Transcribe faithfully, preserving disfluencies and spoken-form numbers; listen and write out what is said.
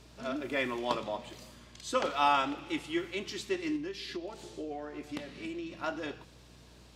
Uh, again, a lot of options. So um, if you're interested in this short, or if you have any other